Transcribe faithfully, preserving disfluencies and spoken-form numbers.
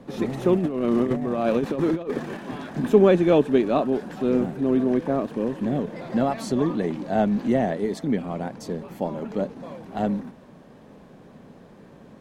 Six tons, if I remember rightly, so we've got some way to go to beat that, but uh, no reason why we can't, I suppose. No, no, absolutely. Um, yeah, it's going to be a hard act to follow, but um,